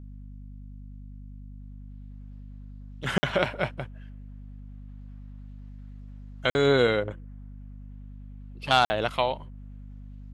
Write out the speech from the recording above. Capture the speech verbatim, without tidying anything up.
เออใช่แล้วเขา